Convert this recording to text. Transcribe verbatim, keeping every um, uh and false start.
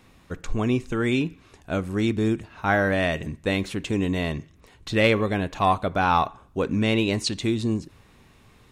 twenty-three of Reboot Higher Ed, and thanks for tuning in. Today we're going to talk about what many institutions